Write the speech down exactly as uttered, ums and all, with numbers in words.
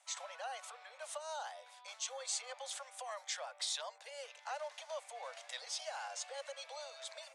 twenty-ninth from noon to five. Enjoy samples from farm trucks, some pig, I Don't Give a Fork, Delicias, Bethany Blues, Meat